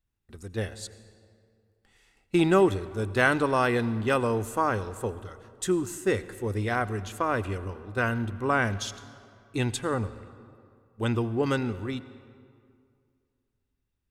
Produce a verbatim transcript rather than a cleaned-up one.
of the desk. He noted the dandelion yellow file folder, too thick for the average five-year-old and blanched internally. When the woman reached